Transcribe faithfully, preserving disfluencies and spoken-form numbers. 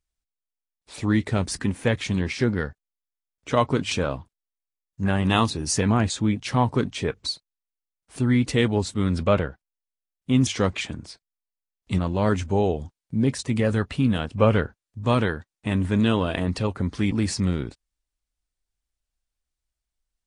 three cups confectioner sugar. Chocolate shell. nine ounces semi-sweet chocolate chips. three tablespoons butter. Instructions. In a large bowl, mix together peanut butter, butter, and vanilla until completely smooth.